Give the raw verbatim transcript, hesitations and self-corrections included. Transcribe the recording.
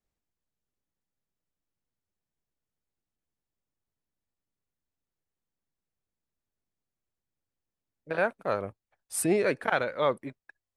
É, cara. Sim, aí, cara, ó,